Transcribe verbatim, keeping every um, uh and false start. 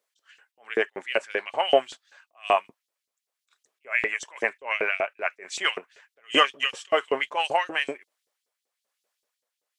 hombre de confianza de Mahomes, um, ellos cogen toda la, la atención. Pero yo, yo estoy con mi Cole Hartman